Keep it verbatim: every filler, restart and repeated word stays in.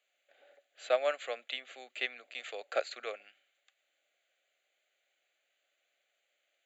Someone from Team Foo came looking for Katsudon.